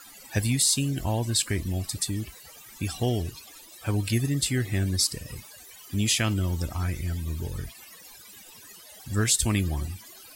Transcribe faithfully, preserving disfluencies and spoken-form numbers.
Have you seen all this great multitude? Behold, I will give it into your hand this day, and you shall know that I am the Lord. Verse twenty-one.